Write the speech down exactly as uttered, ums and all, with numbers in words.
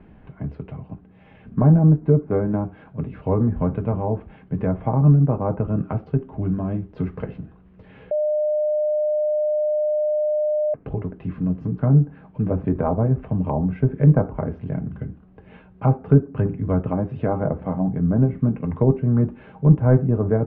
einzutauchen. Mein Name ist Dirk Söllner und ich freue mich heute darauf, mit der erfahrenen Beraterin Astrid Kuhlmey zu sprechen. Produktiv nutzen kann und was wir dabei vom Raumschiff Enterprise lernen können. Astrid bringt über dreißig Jahre Erfahrung im Management und Coaching mit und teilt ihre Werte